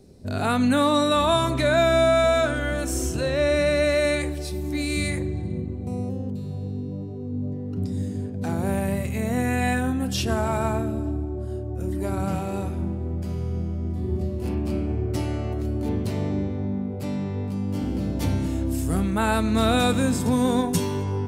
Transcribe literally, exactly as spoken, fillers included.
I'm no longer a slave to fear. I am a child of God. From my mother's womb